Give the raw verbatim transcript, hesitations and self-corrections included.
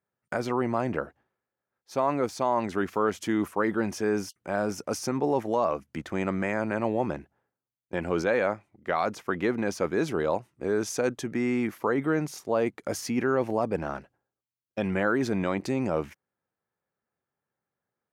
as a reminder. Song of Songs refers to fragrances as a symbol of love between a man and a woman. In Hosea, God's forgiveness of Israel is said to be fragrance like a cedar of Lebanon. And Mary's anointing of